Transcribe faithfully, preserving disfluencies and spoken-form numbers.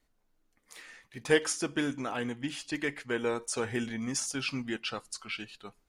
Die Texte bilden eine wichtige Quelle zur hellenistischen Wirtschaftsgeschichte.